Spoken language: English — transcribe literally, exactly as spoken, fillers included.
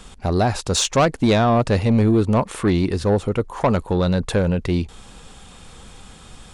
Alas, to strike the hour to him who is not free is also to chronicle an eternity.